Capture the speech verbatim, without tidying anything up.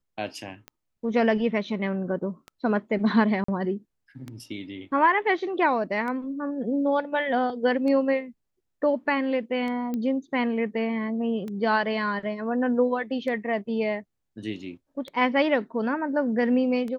अच्छा। कुछ अलग ही फैशन है उनका तो, समझ से बाहर है हमारी। जी जी। हमारा फैशन क्या होता है, हम हम नॉर्मल गर्मियों में टॉप पहन लेते हैं, जींस पहन लेते हैं, कहीं जा रहे हैं आ रहे हैं, वरना लोअर टी शर्ट रहती है। जी जी। कुछ ऐसा ही रखो ना, मतलब गर्मी में जो